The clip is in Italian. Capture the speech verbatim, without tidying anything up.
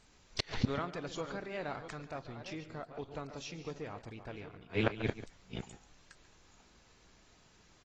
Durante la sua carriera ha cantato in circa ottantacinque teatri italiani.